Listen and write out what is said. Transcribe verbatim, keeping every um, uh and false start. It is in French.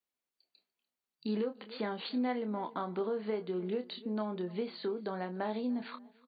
Il obtient finalement un brevet de lieutenant de vaisseau dans la marine française.